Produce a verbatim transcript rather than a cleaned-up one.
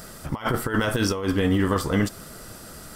My preferred method has always been universal image